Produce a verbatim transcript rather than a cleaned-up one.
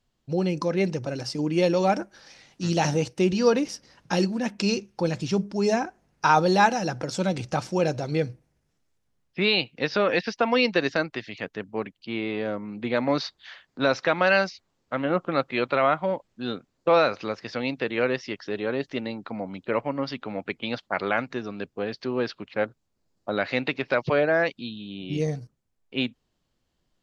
común y corriente para la seguridad del hogar, y las de exteriores, algunas que con las que yo pueda hablar a la persona que está afuera también. Sí, eso, eso está muy interesante, fíjate, porque, am, digamos, las cámaras, al menos con las que yo trabajo, l- todas las que son interiores y exteriores tienen como micrófonos y como pequeños parlantes donde puedes tú escuchar a la gente que está afuera y, Bien.